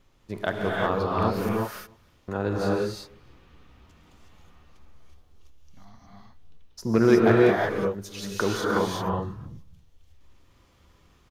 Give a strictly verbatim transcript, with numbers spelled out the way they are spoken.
Using ectoplasm. That is. It's literally ectoplasm. It's just ghost chromosome.